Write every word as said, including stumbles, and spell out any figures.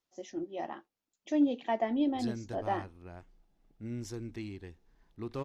ازشون بیارم، چون یک قدمی من ایستادن.